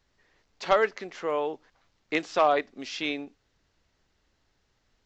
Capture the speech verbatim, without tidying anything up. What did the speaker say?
turret control inside machine